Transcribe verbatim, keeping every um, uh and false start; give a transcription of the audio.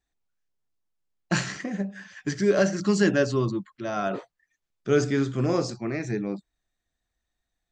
Es que, es que es con Z, es Sosup, claro. Pero es que eso es con O, con ese, los.